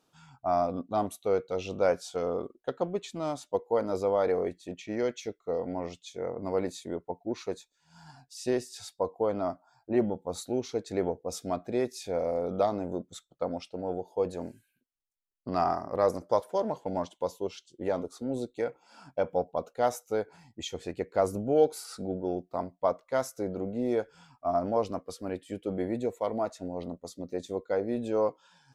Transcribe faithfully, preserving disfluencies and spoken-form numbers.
Нам стоит ожидать, как обычно, спокойно заваривайте чаечек, можете навалить себе покушать, сесть спокойно, либо послушать, либо посмотреть данный выпуск, потому что мы выходим на разных платформах. Вы можете послушать в Яндекс.Музыке, Apple подкасты, еще всякие CastBox, Google там подкасты и другие. Можно посмотреть в YouTube видео формате, можно посмотреть в ВК видео.